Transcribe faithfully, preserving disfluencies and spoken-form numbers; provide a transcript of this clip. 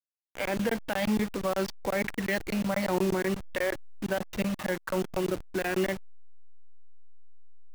At the time it was quite clear in my own mind that the thing had come from the planet